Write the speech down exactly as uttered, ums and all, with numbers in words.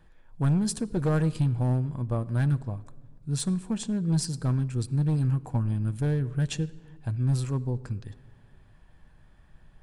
When Mister Peggotty came home about nine o'clock, this unfortunate Missus Gummidge was knitting in her corner in a very wretched and miserable condition.